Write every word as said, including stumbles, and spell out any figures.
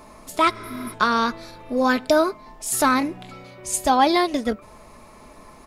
that are water, sun, soil under the